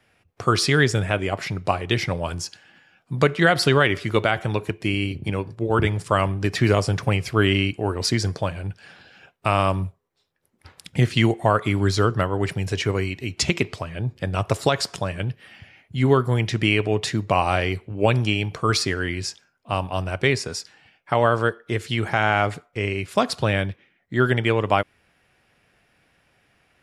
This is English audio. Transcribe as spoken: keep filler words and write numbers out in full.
per series and had the option to buy additional ones. But you're absolutely right. If you go back and look at the, you know, wording from the two thousand twenty-three Oriole season plan, um, if you are a reserve member, which means that you have a, a ticket plan and not the flex plan, you are going to be able to buy one game per series um, on that basis. However, if you have a flex plan, you're going to be able to buy